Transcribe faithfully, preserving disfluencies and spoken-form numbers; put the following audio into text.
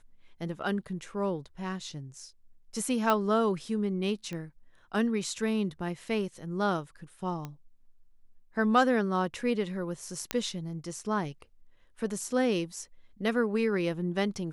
and of uncontrolled passions, to see how low human nature, unrestrained by faith and love, could fall. Her mother-in-law treated her with suspicion and dislike, for the slaves, never weary of inventing